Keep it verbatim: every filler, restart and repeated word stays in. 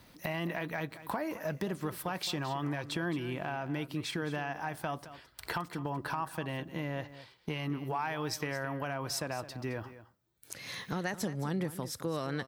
and a, a, quite a bit of reflection along that journey, uh, making sure that I felt comfortable and confident in, in why I was there and what I was set out to do. Oh, that's a wonderful school. And